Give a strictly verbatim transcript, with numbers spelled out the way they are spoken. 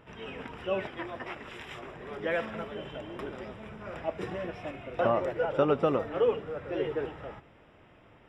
हाँ चलो चलो।